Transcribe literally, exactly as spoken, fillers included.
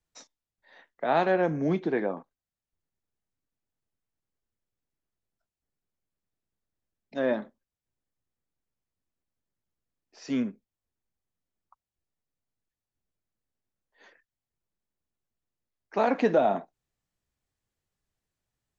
Cara, era muito legal. É, sim. Claro que dá.